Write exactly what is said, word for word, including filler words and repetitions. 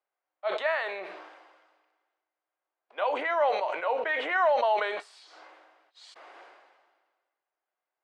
Again, no hero, mo no big hero moments.